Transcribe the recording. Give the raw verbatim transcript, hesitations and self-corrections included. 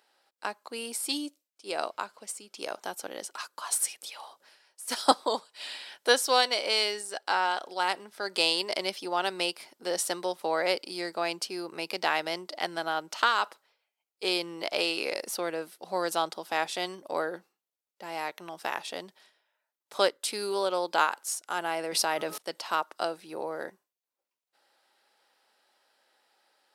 Acquisitio. Acquisitio. That's what it is. Acquisitio. So this one is uh, Latin for gain. And if you want to make the symbol for it, you're going to make a diamond. And then on top, in a sort of horizontal fashion or diagonal fashion, put two little dots on either side of the top of your